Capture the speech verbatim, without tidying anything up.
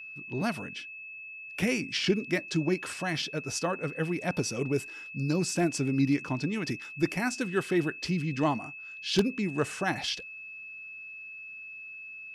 leverage. Kay shouldn't get to wake fresh at the start of every episode with no sense of immediate continuity. The cast of your favorite T V drama shouldn't be refreshed